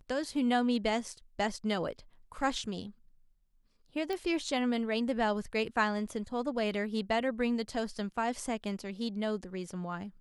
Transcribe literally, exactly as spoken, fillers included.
Those who know me best, best know it. Crush me." Here the fierce gentleman rang the bell with great violence and told the waiter he'd better bring the toast in five seconds or he'd know the reason why.